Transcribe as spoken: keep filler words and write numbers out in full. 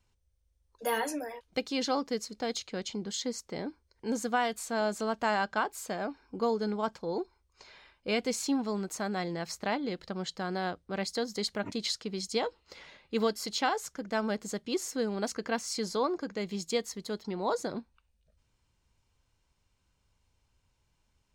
Да, знаю. Такие желтые цветочки очень душистые. Называется золотая акация, Golden Wattle. И это символ национальной Австралии, потому что она растет здесь практически везде. И вот сейчас, когда мы это записываем, у нас как раз сезон, когда везде цветет мимоза.